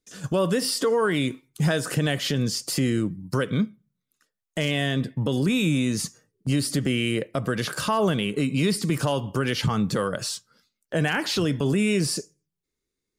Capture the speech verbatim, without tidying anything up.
Well, this story has connections to Britain, and Belize used to be a British colony. It used to be called British Honduras. And actually, Belize